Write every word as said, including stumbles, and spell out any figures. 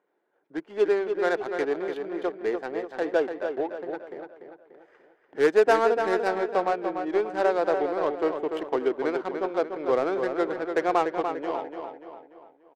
느끼게 되는 순간에 받게 되는 심리적 내상의 차이가 있다고 생각해요. 배제당하는 대상을 떠맡는 일은 살아가다 보면 어쩔 수 없이 걸려드는 함정 같은 거라는 생각을 할 때가 많거든요.